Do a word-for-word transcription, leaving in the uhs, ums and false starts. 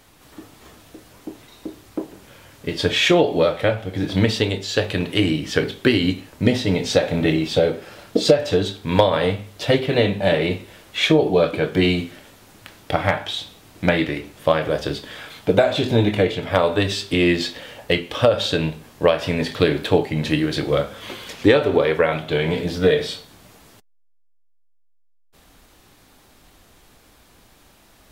It's a short worker because it's missing its second E, so it's B missing its second E. So setters, my, taken in A, short worker B, perhaps, maybe, five letters. But that's just an indication of how this is a person writing this clue, talking to you as it were. The other way around doing it is this.